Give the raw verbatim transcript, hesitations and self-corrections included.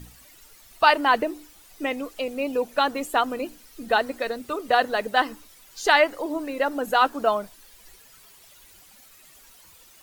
ਪਰ ਮੈਡਮ, ਮੈਨੂੰ ਇੰਨੇ ਲੋਕਾਂ ਦੇ ਸਾਹਮਣੇ ਗੱਲ ਕਰਨ ਤੋਂ ਡਰ ਲੱਗਦਾ ਹੈ। ਸ਼ਾਇਦ ਉਹ ਮੇਰਾ ਮਜ਼ਾਕ ਉਡਾਉਣ।